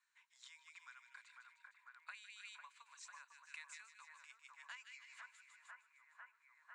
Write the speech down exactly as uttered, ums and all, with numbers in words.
ꯌꯦꯡꯕꯒꯤ ꯃꯔꯝ ꯀꯔꯤ ꯑꯩ ꯃꯐꯝ ꯑꯁꯤꯗ ꯀꯦꯟꯁꯦꯜ ꯇꯧꯕꯒꯤ ꯑꯩꯒꯤ ꯔꯤꯐꯟ